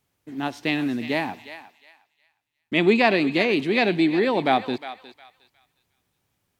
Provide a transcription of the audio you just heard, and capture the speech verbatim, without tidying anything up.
not standing in the gap. Man, we got to engage. We got to be real about this.